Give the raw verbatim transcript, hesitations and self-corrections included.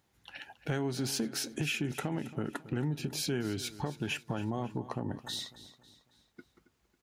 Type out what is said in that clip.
There was a six-issue comic book limited series published by Marvel Comics.